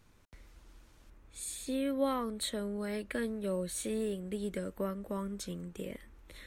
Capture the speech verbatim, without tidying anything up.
希望成为更有吸引力的观光景点